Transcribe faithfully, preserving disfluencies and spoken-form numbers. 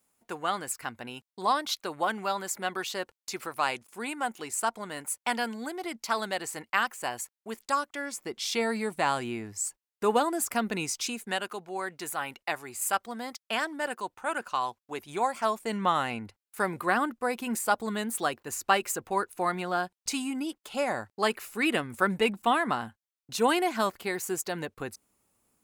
The Wellness Company launched the One Wellness membership to provide free monthly supplements and unlimited telemedicine access with doctors that share your values. The Wellness Company's Chief Medical Board designed every supplement and medical protocol with your health in mind. From groundbreaking supplements like the Spike Support Formula to unique care like Freedom from Big Pharma. Join a healthcare system that puts